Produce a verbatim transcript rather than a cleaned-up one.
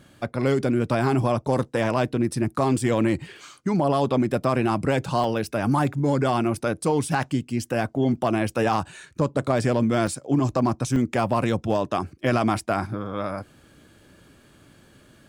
vaikka löytänyt jotain N H L-kortteja ja laittoi niitä sinne kansioon, niin jumalauta mitä tarinaa Brett Hallista ja Mike Modanosta ja Joe Sakicista ja kumppaneista ja totta kai siellä on myös unohtamatta synkkää varjopuolta elämästä.